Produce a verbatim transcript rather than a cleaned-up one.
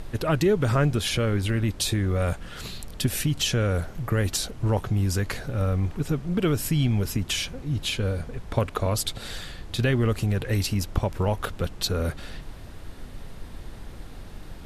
The idea behind this show is really to uh, to feature great rock music um, with a bit of a theme with each each uh, podcast. Today we're looking at eighties pop rock, but uh,